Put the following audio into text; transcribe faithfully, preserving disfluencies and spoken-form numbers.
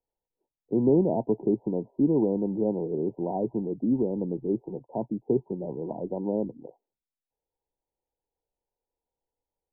A main application of pseudorandom generators lies in the de-randomization of computation that relies on randomness.